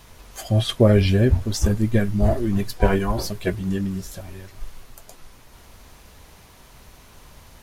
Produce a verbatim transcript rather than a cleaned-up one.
François Jay possède également une expérience en cabinet ministériel.